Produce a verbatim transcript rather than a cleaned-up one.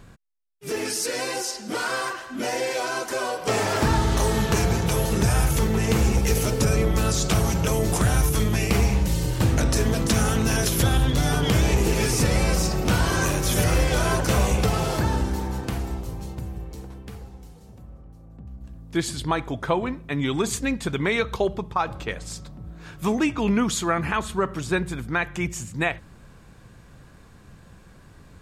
This is my mea culpa. Oh baby, don't laugh at me. If I tell you my story, don't cry for me. I did my time, that's fine by me. This is my mea culpa. This is Michael Cohen, and you're listening to the Mea Culpa podcast. The legal noose around House Representative Matt Gaetz' neck